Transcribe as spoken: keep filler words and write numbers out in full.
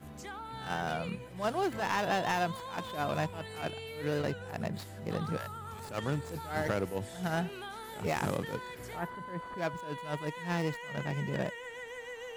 Um, one was the Adam, Adam Scott show, and I thought I would really like that, and I just didn't get into it. Severance? Incredible. Uh-huh. Yeah. yeah. I loved it. I watched the first two episodes, and I was like, nah, I just don't know if I can do it.